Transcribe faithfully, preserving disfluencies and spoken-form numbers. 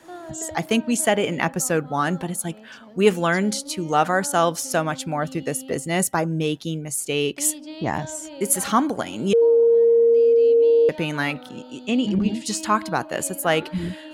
I think we said it in episode one, but it's like we have learned to love ourselves so much more through this business by making mistakes. Yes. It's just humbling. Being like any, mm-hmm. we've just talked about this. It's like, mm-hmm.